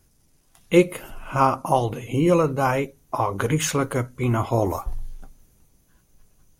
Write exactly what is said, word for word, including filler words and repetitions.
Ik ha al de hiele dei ôfgryslike pine holle.